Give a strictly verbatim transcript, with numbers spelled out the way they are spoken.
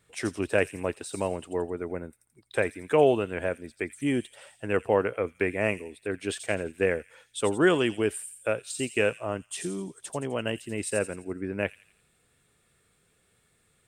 true blue tag team like the Samoans were, where they're winning tag team gold and they're having these big feuds and they're part of big angles. They're just kind of there. So really with uh, Sika on two twenty-one nineteen eighty-seven would be the next